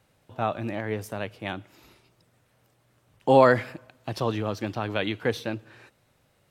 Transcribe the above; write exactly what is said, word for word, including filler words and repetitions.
out in the areas that I can. Or, I told you I was going to talk about you, Christian.